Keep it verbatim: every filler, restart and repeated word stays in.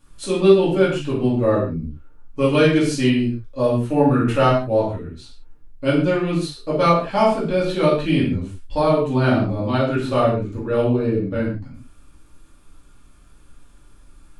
It's a little vegetable garden, the legacy of former track walkers. And there was about half a desiatin of plowed land on either side of the railway embankment.